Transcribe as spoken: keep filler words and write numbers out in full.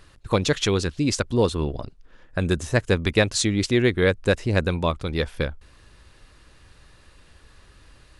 The conjecture was at least a plausible one, and the detective began to seriously regret that he had embarked on the affair.